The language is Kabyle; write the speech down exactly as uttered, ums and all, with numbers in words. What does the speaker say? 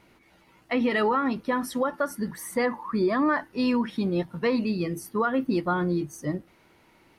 agraw-a yekka s waṭas deg usaki i yukin Iqbayliyen s twaɣit yeḍran yid-sen.